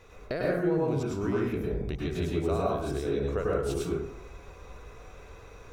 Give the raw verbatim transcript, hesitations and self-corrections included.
Everyone was grieving because he was obviously an incredible student.